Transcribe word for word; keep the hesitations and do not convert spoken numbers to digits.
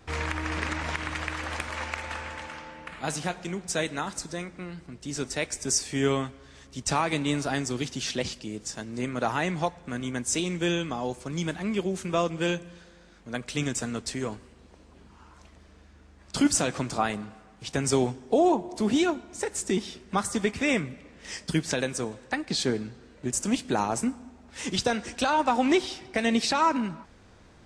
Also ich hatte genug Zeit nachzudenken und dieser Text ist für die Tage, in denen es einem so richtig schlecht geht, an denen man daheim hockt, man niemand sehen will, man auch von niemand angerufen werden will und dann klingelt es an der Tür. Trübsal kommt rein. Ich dann so, oh, du hier, setz dich, mach's dir bequem. Trübsal dann so, Dankeschön, willst du mich blasen? Ich dann, klar, warum nicht, kann ja nicht schaden.